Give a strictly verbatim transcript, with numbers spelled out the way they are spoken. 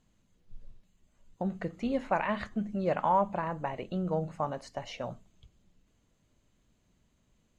Om kertier foar achten hie er ôfpraat by de yngong fan it stasjon.